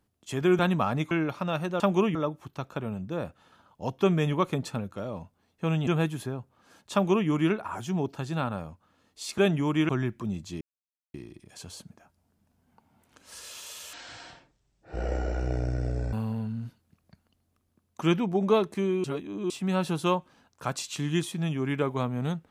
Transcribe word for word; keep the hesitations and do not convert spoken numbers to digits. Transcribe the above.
제대로 간이 많이 글 하나 해달라고 참고로 연락을 부탁하려는데 어떤 메뉴가 괜찮을까요? 현우님 좀 해주세요. 참고로 요리를 아주 못하진 않아요. 시간 요리를 걸릴 뿐이지 하셨습니다. 음, 그래도 뭔가 그 열심히 하셔서 같이 즐길 수 있는 요리라고 하면은